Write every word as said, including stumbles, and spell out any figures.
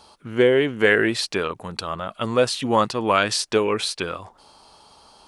Very, very still, Quintana, unless you want to lie stiller still.